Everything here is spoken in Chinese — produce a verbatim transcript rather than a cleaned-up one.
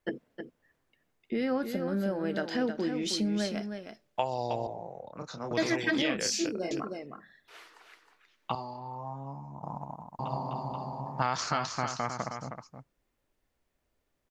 鱼油怎么没有味道？它有股鱼腥味，哦，那可能我但是它没有都是午夜认识的。气味嘛。哦，啊哈哈哈哈哈哈。